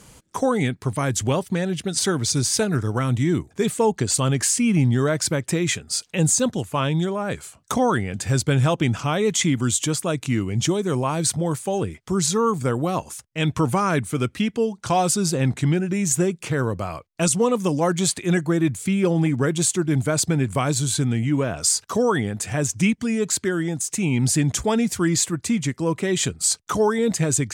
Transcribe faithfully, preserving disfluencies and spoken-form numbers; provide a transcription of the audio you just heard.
Corient provides wealth management services centered around you. They focus on exceeding your expectations and simplifying your life. Corient has been helping high achievers just like you enjoy their lives more fully, preserve their wealth, and provide for the people, causes, and communities they care about. As one of the largest integrated fee-only registered investment advisors in the U S, Corient has deeply experienced teams in twenty-three strategic locations. Corient has